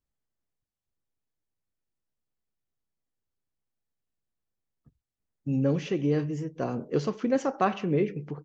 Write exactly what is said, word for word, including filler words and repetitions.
Não cheguei a visitar. Eu só fui nessa parte mesmo,